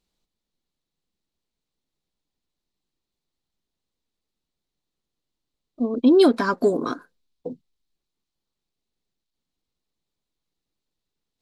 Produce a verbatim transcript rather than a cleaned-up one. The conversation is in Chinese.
哦，诶，你有搭过吗？